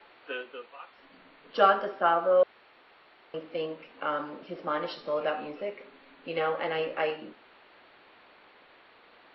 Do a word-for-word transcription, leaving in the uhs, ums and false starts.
The, the box? John DeSalvo, I think um, his mind is just all about music, you know, and I, I